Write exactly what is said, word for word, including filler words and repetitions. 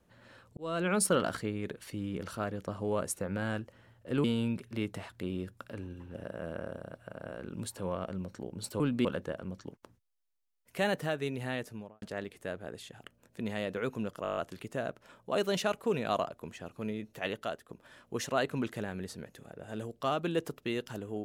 والعنصر الأخير في الخارطة هو استعمال الوينج لتحقيق المستوى المطلوب، مستوى البيئة والأداء المطلوب. كانت هذه نهاية المراجعة لكتاب هذا الشهر. في النهاية أدعوكم لقراءة الكتاب، وأيضا شاركوني آراءكم، شاركوني تعليقاتكم، وإيش رأيكم بالكلام اللي سمعتوا هذا؟ هل هو قابل للتطبيق؟ هل هو